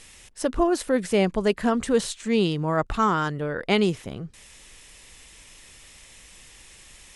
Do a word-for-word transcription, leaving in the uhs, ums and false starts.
Suppose, for example, they come to a stream or a pond or anything.